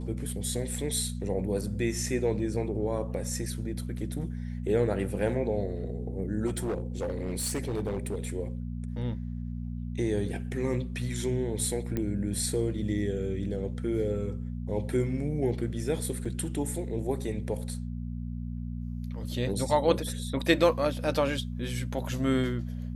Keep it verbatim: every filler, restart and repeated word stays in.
un peu plus, on s'enfonce, genre on doit se baisser dans des endroits, passer sous des trucs et tout, et là on arrive vraiment dans le toit, genre on sait qu'on est dans le toit, tu vois. Mm. Et il euh, y a plein de pigeons, on sent que le, le sol il est, euh, il est un peu, euh, un peu mou, un peu bizarre, sauf que tout au fond on voit qu'il y a une porte. Ok, On donc s- en gros, on t'es, s- donc t'es dans. ah, Attends, juste, juste pour que je me.